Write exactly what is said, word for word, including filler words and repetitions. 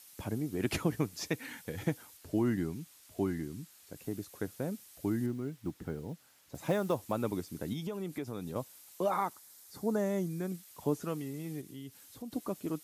발음이 왜 이렇게 어려운지. 네, 볼륨, 볼륨. 자, 케이비에스 쿨 에프엠 볼륨을 높여요. 자, 사연 더 만나보겠습니다. 이경님께서는요. 으악! 손에 있는 거스름이 이 손톱깎이로